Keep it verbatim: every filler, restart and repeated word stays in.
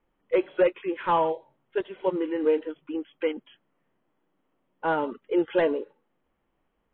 exactly how thirty-four million rand has been spent um, in planning.